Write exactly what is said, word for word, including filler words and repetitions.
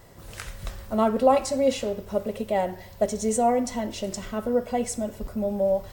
And I would like to reassure the public again that it is our intention to have a replacement for Cwmwl Moor